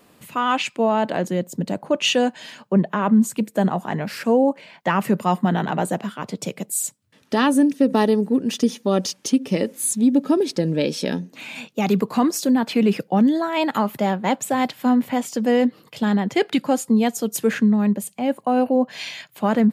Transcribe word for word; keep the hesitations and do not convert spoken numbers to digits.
Fahrsport, also jetzt mit der Kutsche. Und abends gibt es dann auch eine Show. Dafür braucht man dann aber separate Tickets. Da sind wir bei dem guten Stichwort Tickets. Wie bekomme ich denn welche? Ja, die bekommst du natürlich online auf der Webseite vom Festival. Kleiner Tipp, die kosten jetzt so zwischen neun bis elf Euro. Vor dem